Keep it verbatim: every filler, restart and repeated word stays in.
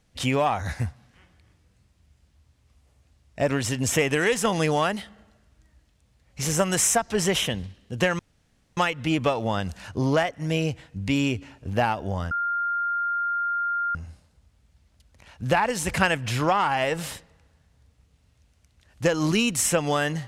You are. Edwards didn't say there is only one. He says, on the supposition that there might be but one, let me be that one. That is the kind of drive that leads someone